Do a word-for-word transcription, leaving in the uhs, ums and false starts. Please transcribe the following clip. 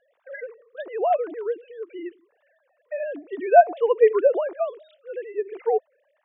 Why would you risk your peace? And you do that until the paper deadline comes, and then you get control.